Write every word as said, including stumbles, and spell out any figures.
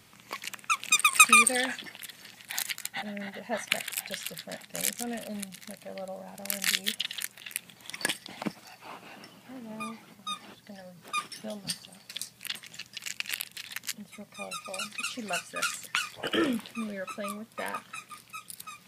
heater, and it has got just different things on it, and like a little rattle indeed. I don't know, I'm just going to refill myself. It's real colorful. She loves this. We were playing with that.